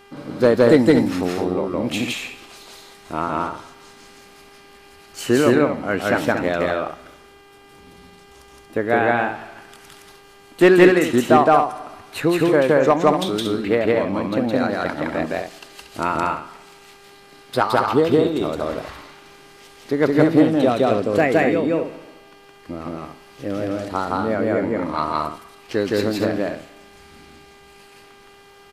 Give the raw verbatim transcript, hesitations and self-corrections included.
在定福龙去啊，骑龙而上天了。这个这里提到秋雀庄子一篇，我们这样讲的啊，杂篇里头的这个篇叫做在右啊，因为它没有用啊，就存在。